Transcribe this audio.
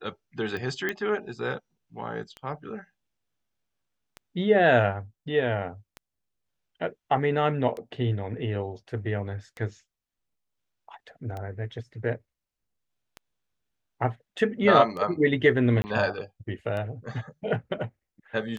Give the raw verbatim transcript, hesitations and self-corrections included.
a there's a history to it? Is that why it's popular? Yeah, yeah. I, I mean, I'm not keen on eels, to be honest, because I don't know, they're just a bit. I've to, you No, know, I I'm, haven't I'm really given them a chance, neither. to be fair. Have you